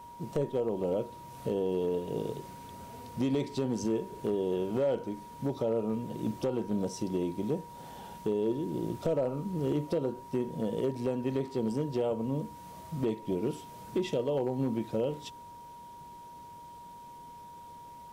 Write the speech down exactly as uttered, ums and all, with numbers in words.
tekrar olarak e, dilekçemizi e, verdik. Bu kararın iptal edilmesiyle ilgili e, kararın iptal etti, edilen dilekçemizin cevabını bekliyoruz. İnşallah olumlu bir karar çıkar.